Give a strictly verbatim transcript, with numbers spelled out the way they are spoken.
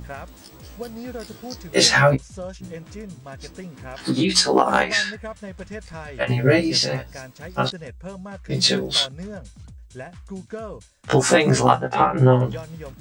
ครับวันนี้เราจะพูดถึง is how Search Engine Marketing ครับ utilize นะครับในประเทศไทย and erase it การใช้อินเทอร์เน็ตเพิ่มมากขึ้นต่อเนื่องและ Google for things like the pattern on